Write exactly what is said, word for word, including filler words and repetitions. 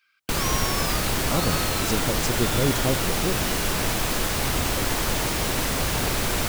Other is infected with no type of equipment.